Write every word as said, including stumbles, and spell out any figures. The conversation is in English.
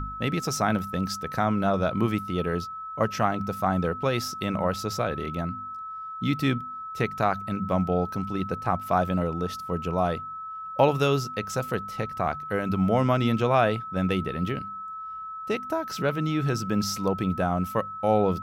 Maybe it's a sign of things to come now that movie theaters are trying to find their place in our society again. YouTube, TikTok, and Bumble complete the top five in our list for July. All of those, except for TikTok, earned more money in July than they did in June. TikTok's revenue has been sloping down for all of